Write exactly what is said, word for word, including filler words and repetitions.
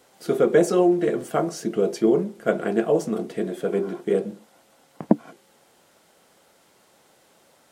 Zur Verbesserung der Empfangssituation kann eine Außenantenne verwendet werden.